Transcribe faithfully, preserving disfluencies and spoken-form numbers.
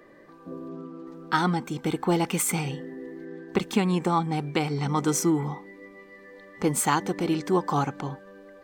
Amati per quella che sei, perché ogni donna è bella a modo suo, pensato per il tuo corpo,